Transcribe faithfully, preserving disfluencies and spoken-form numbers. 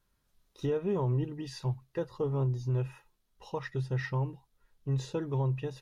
qui avait en mille huit cent quatre-vingt-dix-neuf, proche de sa chambre, une seule grande pièce